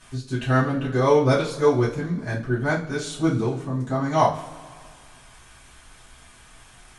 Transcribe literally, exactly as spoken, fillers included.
is determined to go, let us go with him and prevent this swindle from coming off.